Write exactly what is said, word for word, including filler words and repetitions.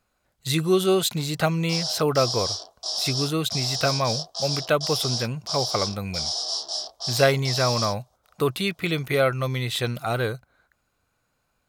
जिगुजौ स्निजिथाम नि सौदागर (जिगुजौ स्निजिथाम) आव अमिताभ बच्चनजों फाव खालामदोंमोन, जायनि जाउनाव द'थि फिल्मफेयार नमिनेशन आरो